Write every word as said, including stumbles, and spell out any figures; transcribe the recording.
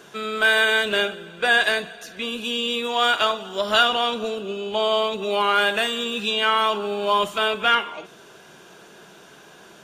ما نبأت به وأظهره الله عليه عرف بعض